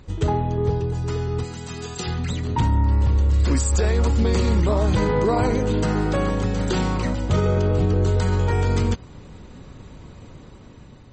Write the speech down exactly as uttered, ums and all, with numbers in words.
Please stay with me, my bride.